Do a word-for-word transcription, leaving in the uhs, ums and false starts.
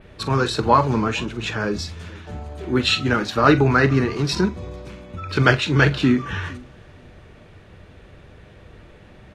It's one of those survival emotions which has, which, you know, it's valuable maybe in an instant to make you, make you